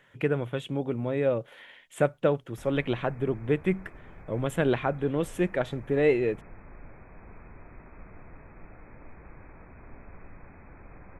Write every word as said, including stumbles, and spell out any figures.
كده ما فيهاش موج، الميه ثابته وبتوصل لك لحد ركبتك او مثلا لحد نصك عشان تلاقي.